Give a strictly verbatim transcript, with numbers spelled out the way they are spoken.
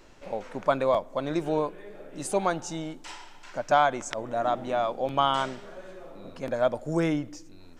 Oh, kiupande wao. Kwa nilivyo isoma nchi Katari, Saudi Arabia, Oman, ukienda hapa Kuwait, mm.